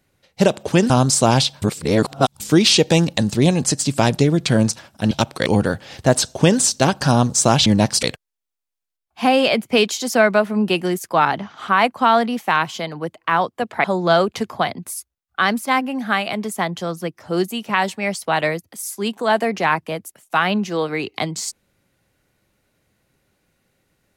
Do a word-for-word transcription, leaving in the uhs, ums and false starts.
Hit up quince.com slash birthday. Free shipping and three sixty-five day returns on upgrade order. That's quince.com slash your next date. Hey, it's Paige DeSorbo from Giggly Squad. High quality fashion without the price. Hello to Quince. I'm snagging high-end essentials like cozy cashmere sweaters, sleek leather jackets, fine jewelry, and